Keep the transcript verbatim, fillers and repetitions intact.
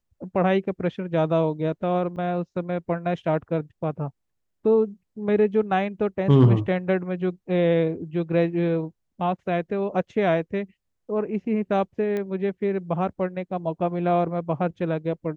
पढ़ाई का प्रेशर ज़्यादा हो गया था और मैं उस समय पढ़ना स्टार्ट कर चुका था। तो मेरे जो नाइन्थ और टेंथ में हम्म स्टैंडर्ड में जो ए, जो ग्रेजुए मार्क्स आए थे वो अच्छे आए थे। और इसी हिसाब से मुझे फिर बाहर पढ़ने का मौका मिला और मैं बाहर चला गया